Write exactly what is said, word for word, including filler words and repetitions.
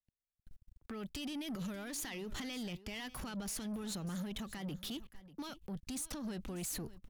প্ৰতিদিনে ঘৰৰ চাৰিওফালে লেতেৰা খোৱা বাচনবোৰ জমা হৈ থকা দেখি মই অতিষ্ঠ হৈ পৰিছোঁ।